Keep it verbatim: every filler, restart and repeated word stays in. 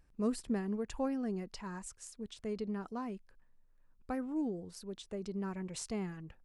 Most men were toiling at tasks which they did not like, by rules which they did not understand.